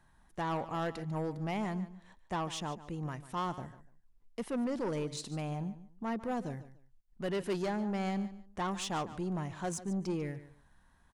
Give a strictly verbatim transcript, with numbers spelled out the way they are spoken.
Thou art an old man, thou shalt be my father. If a middle-aged man, my brother. But if a young man, thou shalt be my husband dear.